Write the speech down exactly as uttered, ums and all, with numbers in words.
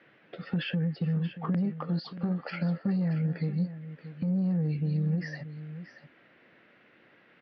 Dufashe urugero kuri Gospel Flava ya mbere yari yabereye muri Serena